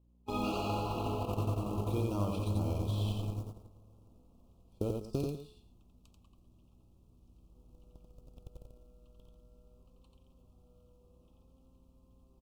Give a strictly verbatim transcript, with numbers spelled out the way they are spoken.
Genauigkeit vierzig.